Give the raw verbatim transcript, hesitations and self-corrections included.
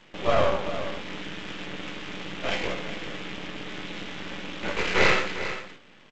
Well, uh, thank you.